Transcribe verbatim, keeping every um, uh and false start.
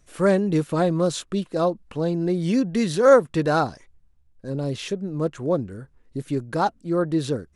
Friend, if I must speak out plainly, you deserve to die, and I shouldn't much wonder if you got your desert.